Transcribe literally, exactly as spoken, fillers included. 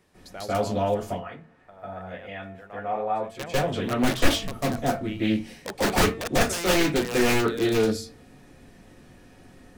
one thousand dollars fine, uh, and they're not allowed to challenge it. Now, my question on that would be, okay, let's say that there is